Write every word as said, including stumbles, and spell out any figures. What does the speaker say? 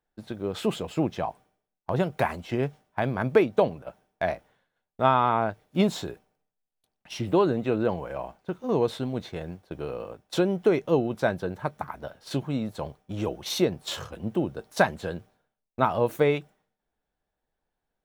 这个束手束脚，好像感觉还蛮被动的，哎，那因此许多人就认为哦，这个俄罗斯目前这个针对俄乌战争，他打的似乎一种有限程度的战争，那而非